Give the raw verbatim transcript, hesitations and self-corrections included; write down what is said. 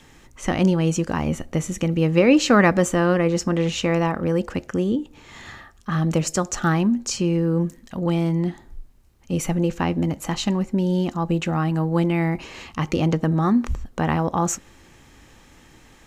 So anyways, you guys, this is going to be a very short episode. I just wanted to share that really quickly. Um, there's still time to win a seventy-five minute session with me. I'll be drawing a winner at the end of the month, but I will also